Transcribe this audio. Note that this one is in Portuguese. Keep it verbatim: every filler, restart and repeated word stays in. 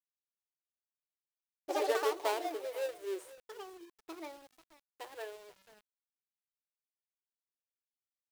Você já viu quantas vezes? Caramba, caramba.